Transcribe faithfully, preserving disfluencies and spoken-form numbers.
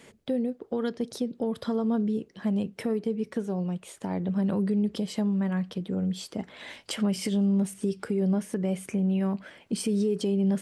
Dönüp oradaki ortalama bir hani köyde bir kız olmak isterdim. Hani o günlük yaşamı merak ediyorum işte. Çamaşırını nasıl yıkıyor, nasıl besleniyor, işte yiyeceğini nasıl